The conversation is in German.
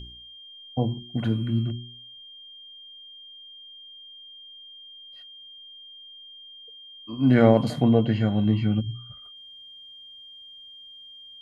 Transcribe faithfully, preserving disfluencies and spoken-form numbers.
Oh, gute Miene. Ja, das wundert dich aber nicht, oder?